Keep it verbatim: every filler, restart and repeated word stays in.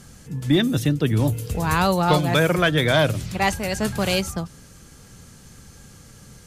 Bien me siento yo. Wow, wow. Con gracias. Verla llegar. Gracias, gracias por eso.